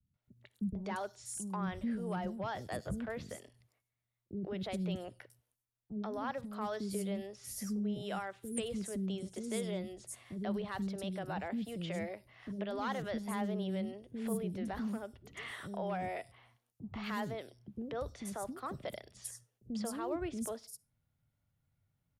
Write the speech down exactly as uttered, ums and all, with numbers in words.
doubts on who I was as a person, which I think a lot of college students, we are faced with these decisions that we have to make about our future, but a lot of us haven't even fully developed or haven't built self-confidence. So how are we supposed to